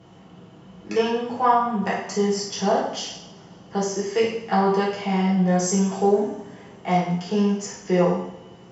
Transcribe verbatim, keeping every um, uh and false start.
Leng Kwang Baptist Church, Pacific Elder Care Nursing Home and Kent Vale